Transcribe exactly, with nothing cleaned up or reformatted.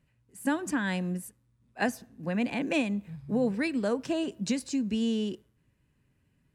sometimes us women and men mm-hmm. will relocate just to be